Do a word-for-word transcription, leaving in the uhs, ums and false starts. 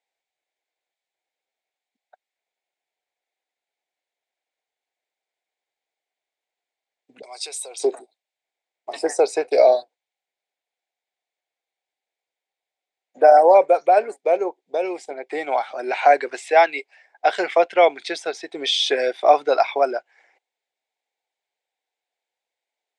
مانشستر سيتي. مانشستر سيتي اه ده هو ب- بقاله بقاله بقاله سنتين وح- ولا حاجة، بس يعني آخر فترة مانشستر سيتي مش في أفضل أحوالها.